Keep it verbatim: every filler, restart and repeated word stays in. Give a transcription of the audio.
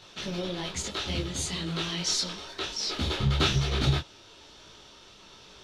Girl likes to play with samurai swords.